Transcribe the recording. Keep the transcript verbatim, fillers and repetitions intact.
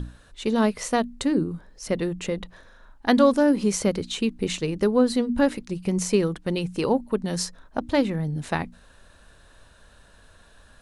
"She likes that too," said Uhtred, and although he said it sheepishly, there was imperfectly concealed beneath the awkwardness a pleasure in the fact.